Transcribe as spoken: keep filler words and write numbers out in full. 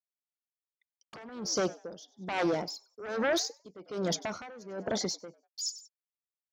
Come insectos, bayas, huevos y pequeños pájaros de otras especies.